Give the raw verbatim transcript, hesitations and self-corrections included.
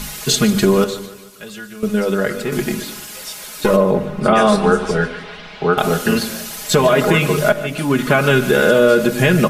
listening to us as they're doing their other activities. So, um, yes, work clerk, work workers. So I think I think it would kind of uh, depend